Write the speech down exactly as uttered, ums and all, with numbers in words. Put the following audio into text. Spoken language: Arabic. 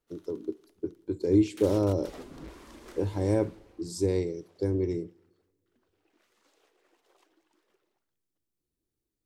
انت بت... بت... بتعيش بقى الحياة ازاي؟ يعني بتعمل ايه؟